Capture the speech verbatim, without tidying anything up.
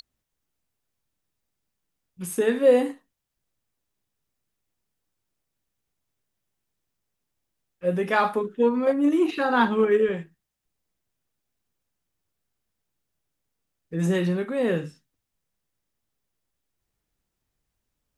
Você vê. É, daqui a pouco o povo vai me linchar na rua aí, ué. Eles Regina eu conheço.